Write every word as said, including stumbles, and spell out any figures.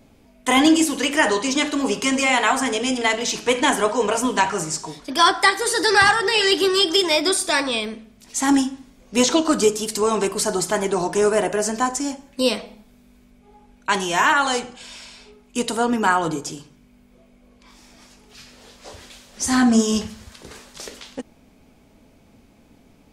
Tréningy sú trikrát do týždňa, k tomu víkendy a ja naozaj nemienim najbližších pätnásť rokov mrznúť na klzisku. Tak ale takto sa do Národnej ligy nikdy nedostanem. Sami, vieš, koľko detí v tvojom veku sa dostane do hokejovej reprezentácie? Nie. Ani ja, ale je to veľmi málo detí. Sami.